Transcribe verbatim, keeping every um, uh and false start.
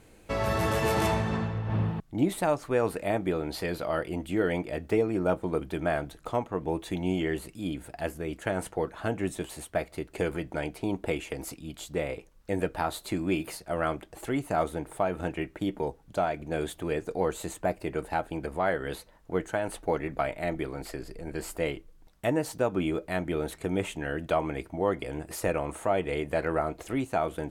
New South Wales ambulances are enduring a daily level of demand comparable to New Year's Eve as they transport hundreds of suspected COVID nineteen patients each day. In the past two weeks, around three thousand five hundred people diagnosed with or suspected of having the virus were transported by ambulances in the state. N S W Ambulance Commissioner Dominic Morgan said on Friday that around three thousand